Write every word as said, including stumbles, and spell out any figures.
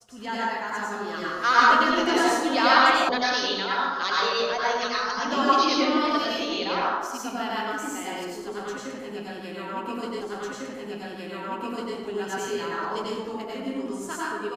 studiare a casa mia. Ah, perché dovete studiare una cena alle dodici e mezza sera. Sì, vabbè, ma che sei? Scusa, ma cerca di capire, no? Che ho detto, ma cerca di capire, no? Che ho detto quella sera? Ho detto, è venuto un sacco di